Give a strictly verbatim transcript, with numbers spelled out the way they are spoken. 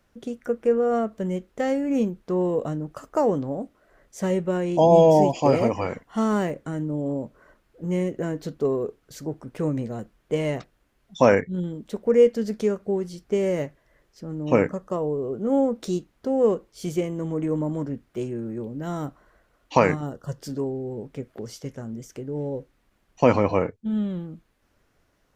きっかけは、やっぱ熱帯雨林とあのカカオの栽培あにつあ、はいはいいて、はい。はい、あの、ね、あ、ちょっとすごく興味があって、はい、うん、チョコレート好きが高じて、そのはい、カカオの木と自然の森を守るっていうような、はい、はい、活動を結構してたんですけど、はいはいはい。うん。